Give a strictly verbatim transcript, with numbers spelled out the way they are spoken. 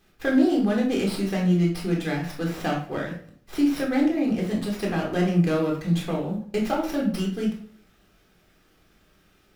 For me, one of the issues I needed to address was self-worth. See, surrendering isn't just about letting go of control. It's also deeply